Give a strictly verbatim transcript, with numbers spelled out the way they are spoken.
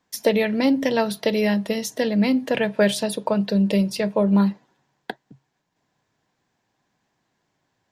Exteriormente, la austeridad de este elemento refuerza su contundencia formal.